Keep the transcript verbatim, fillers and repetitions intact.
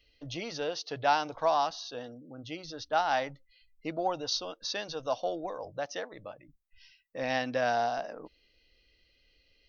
Jesus to die on the cross, and when Jesus died, He bore the sins of the whole world. That's everybody. And uh,